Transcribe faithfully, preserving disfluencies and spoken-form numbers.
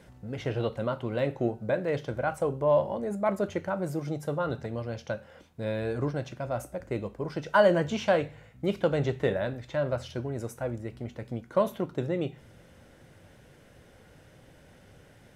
Myślę, że do tematu lęku będę jeszcze wracał, bo on jest bardzo ciekawy, zróżnicowany. Tutaj można jeszcze y, różne ciekawe aspekty jego poruszyć, ale na dzisiaj niech to będzie tyle. Chciałem Was szczególnie zostawić z jakimiś takimi konstruktywnymi